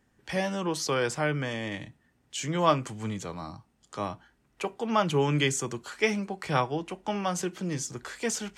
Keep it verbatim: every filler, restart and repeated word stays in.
팬으로서의 삶의 중요한 부분이잖아. 그러니까 조금만 좋은 게 있어도 크게 행복해하고 조금만 슬픈 일 있어도 크게 슬퍼